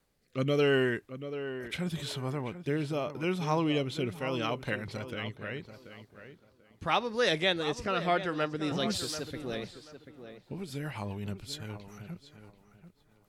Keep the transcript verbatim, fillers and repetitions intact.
Another, another. I'm trying to think of some other one. There's a there's a Halloween episode of Fairly Odd Parents, I think, right? Probably. Again, Probably. it's kind of hard Again, to remember these like specifically. What was their Halloween episode?